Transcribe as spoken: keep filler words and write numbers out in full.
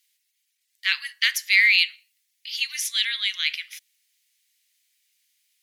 That was, that's very, he was literally like in